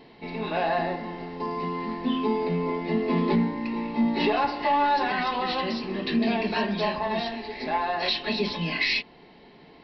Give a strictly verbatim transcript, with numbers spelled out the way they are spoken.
Als du in der Tunnel gefallen, Herr Rose, versprich es mir.